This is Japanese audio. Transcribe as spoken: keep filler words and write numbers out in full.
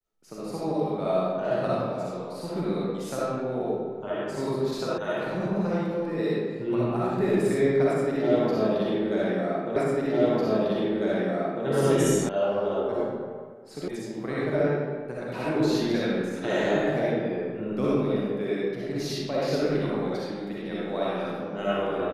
その祖母とか母とかその祖父の遺産を相続したら、はい、この配当で、まあ、ある程度生活できることができるぐらいが、生活できることができるぐらいが、そうです。なるほど。それ別にこれからなんか樽を敷いちゃうんですけど、どんどんやって、逆に失敗した時の方が自分的には怖いなと。なるほど。